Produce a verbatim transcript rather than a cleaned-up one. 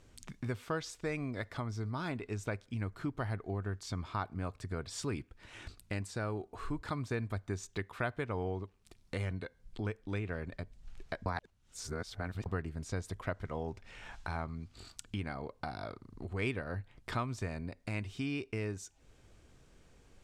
The first thing that comes in mind is like, you know, Cooper had ordered some hot milk to go to sleep. And so who comes in but this decrepit old, and li- later, and at, at well, Albert even says decrepit old, um, you know, uh, waiter comes in, and he is